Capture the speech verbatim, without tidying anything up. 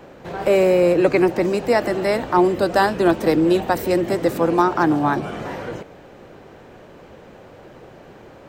eh, lo que nos permite atender a un total de unos tres mil pacientes de forma anual.